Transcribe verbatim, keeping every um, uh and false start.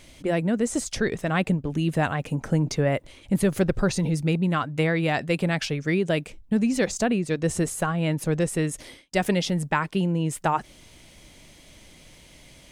Be like, no, this is truth. And I can believe that. I can cling to it. And so for the person who's maybe not there yet, they can actually read like, no, these are studies, or this is science, or this is definitions backing these thoughts.